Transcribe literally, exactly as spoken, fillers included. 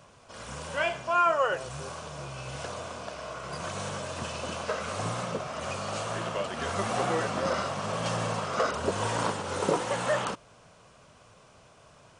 Straight forward. He's about to get forward.